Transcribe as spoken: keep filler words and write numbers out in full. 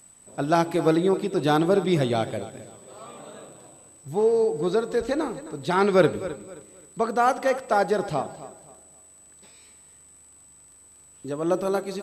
अल्लाह के वलियों की तो जानवर भी हया करते हैं। वो गुजरते थे ना तो जानवर भी। बगदाद का एक ताजर था, जब अल्लाह ताला किसी